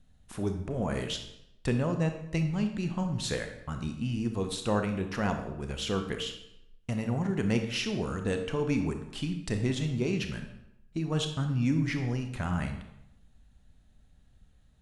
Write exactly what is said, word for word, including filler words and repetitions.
with boys to know that they might be homesick on the eve of starting to travel with a circus. And in order to make sure that Toby would keep to his engagement, he was unusually kind.